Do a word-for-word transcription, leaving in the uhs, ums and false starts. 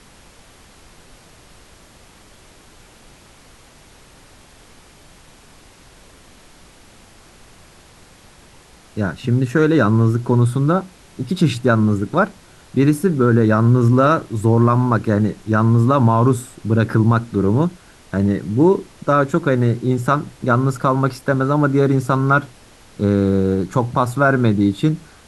Ya şimdi şöyle yalnızlık konusunda iki çeşit yalnızlık var. Birisi böyle yalnızlığa zorlanmak, yani yalnızlığa maruz bırakılmak durumu. Hani bu daha çok hani insan yalnız kalmak istemez ama diğer insanlar eee, çok pas vermediği için